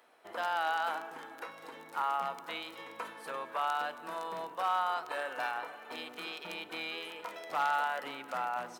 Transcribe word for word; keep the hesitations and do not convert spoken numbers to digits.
Abdi sobat mubah gelah idi idi paribas